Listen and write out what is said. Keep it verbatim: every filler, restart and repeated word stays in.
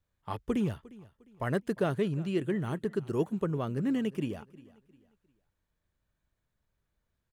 அப்படியா? பணத்துக்காக இந்தியர்கள் நாட்டுக்கு துரோகம் பண்ணுவாங்கன்னு நினைக்கிறியா?